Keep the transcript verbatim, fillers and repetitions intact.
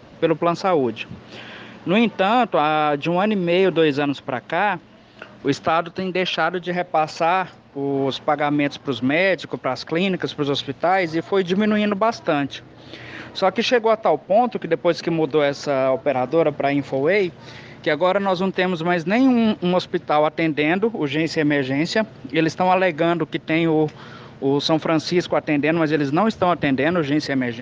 pelo Plano Saúde. No entanto, há de um ano e meio, dois anos para cá, o Estado tem deixado de repassar os pagamentos para os médicos, para as clínicas, para os hospitais, e foi diminuindo bastante. Só que chegou a tal ponto que depois que mudou essa operadora para a Infoway, que agora nós não temos mais nenhum um hospital atendendo urgência e emergência. Eles estão alegando que tem o, o São Francisco atendendo, mas eles não estão atendendo urgência e emergência.